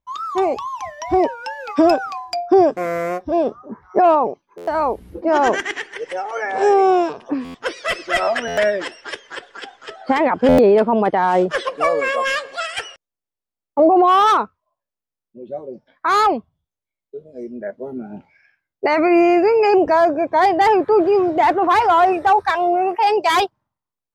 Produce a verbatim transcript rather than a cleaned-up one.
Vô, vô, vô. Sáng gặp cái gì đâu không mà trời. Không có mua. Mua số đi. Không. Tướng Nghiêm đẹp quá mà. Đẹp thì Tướng Nghiêm cỡ cỡ đây tôi đẹp là phải rồi, đâu cần khen chạy.